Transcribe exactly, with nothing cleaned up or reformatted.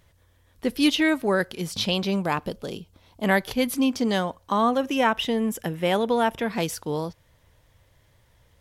The future of work is changing rapidly, and our kids need to know all of the options available after high school